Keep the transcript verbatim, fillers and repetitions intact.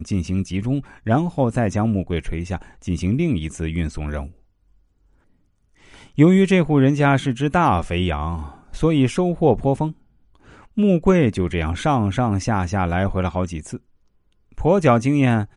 进行集中，然后再将木柜垂下，进行另一次运送任务。由于这户人家是只大肥羊，所以收获颇丰，木柜就这样上上下下来回了好几次。跛脚经验